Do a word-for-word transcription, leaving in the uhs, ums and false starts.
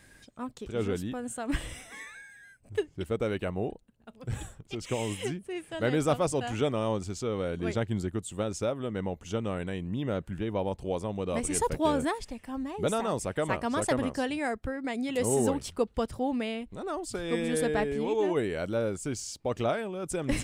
OK. Très joli. Pas nécessairement... C'est fait avec amour. Oui. C'est ce qu'on se dit. C'est ça, ben, mes enfants sont plus jeunes, hein, c'est ça. Ouais, les oui. gens qui nous écoutent souvent le savent, là, mais mon plus jeune a un an et demi, ma plus vieille va avoir trois ans au mois d'avril. Ben c'est ça, trois que... ans, j'étais quand même. Ben non, non, ça commence. Ça commence ça à commence. bricoler un peu, manier le oh, ciseau oui. qui coupe pas trop, mais. Non, non, c'est. Coupe juste le papier. Oui, oui, oui. C'est pas clair, là. Elle me dit